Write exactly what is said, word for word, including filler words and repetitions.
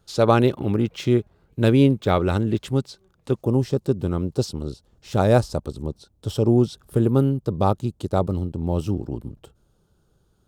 سوانح عمری چھِ نوین چاولاہن لیٖچھمٕژ تہٕ کنۄہ شیتھ تہٕ دُنمتھس منٛز شایع سپٕزمٕژ تہٕ سۅ روٗز فلمن تہٕ باقی کتابن ہُند موضوع روٗدمُت۔